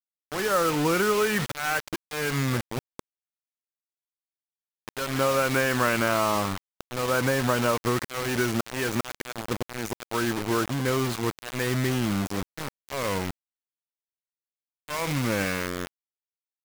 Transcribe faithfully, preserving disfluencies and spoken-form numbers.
We are literally back in... I don't know that name right now. I know that name right now, Fuko. He does not, he has not gotten to the point in his life where he, where he knows what that name means. Oh. From there.